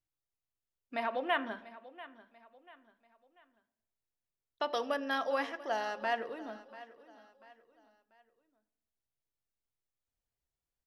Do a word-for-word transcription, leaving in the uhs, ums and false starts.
Mày học bốn năm hả? Mày học bốn năm hả? Mày học bốn năm hả? Mày học bốn năm hả? Tao tưởng bên uh, u e hát là ba rưỡi mà.